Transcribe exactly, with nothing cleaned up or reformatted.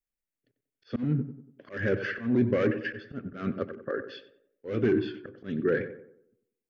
Some are have strongly barred chestnut-brown upperparts, while others are plain grey.